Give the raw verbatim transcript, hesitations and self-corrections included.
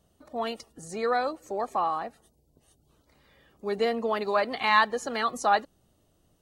point zero four five. We're then going to go ahead and add this amount inside.